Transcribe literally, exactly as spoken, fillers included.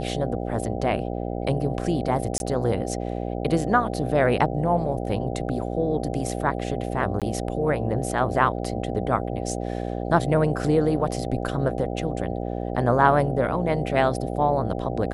reflection of the present day, incomplete as it still is. It is not a very abnormal thing to behold these fractured families pouring themselves out into the darkness, not knowing clearly what has become of their children, and allowing their own entrails to fall on the public